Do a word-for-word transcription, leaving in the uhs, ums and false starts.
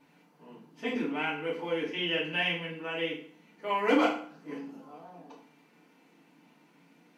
Think of man before you see their name in bloody Shaw River.